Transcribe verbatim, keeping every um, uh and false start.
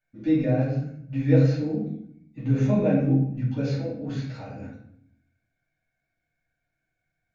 de Pégase, du Verseau et de Fombalo, du Poisson austral.